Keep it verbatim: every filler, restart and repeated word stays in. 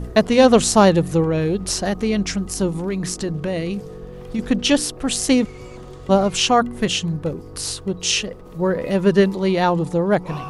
At the other side of the roads, at the entrance of Ringstead Bay, you could just perceive of shark fishing boats, which were evidently out of the reckoning.